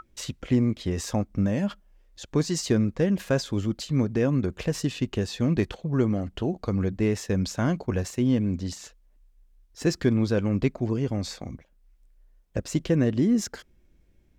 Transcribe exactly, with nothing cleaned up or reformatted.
discipline qui est centenaire, se positionne-t-elle face aux outils modernes de classification des troubles mentaux comme le D S M cinq ou la C I M dix? C'est ce que nous allons découvrir ensemble. La psychanalyse